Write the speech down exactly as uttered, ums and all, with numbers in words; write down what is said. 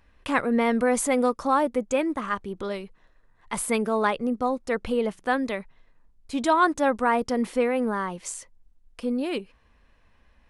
Can't remember a single cloud that dimmed the happy blue, a single lightning bolt or peal of thunder, to daunt our bright unfearing lives. Can you?